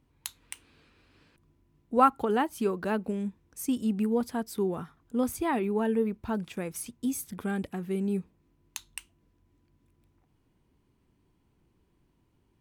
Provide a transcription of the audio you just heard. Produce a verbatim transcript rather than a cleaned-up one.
Wakọ̀ láti Ọ̀gágun sí ibi Water Tower lọ sí àríwá lórí Park Drive sí East Grand Avenue.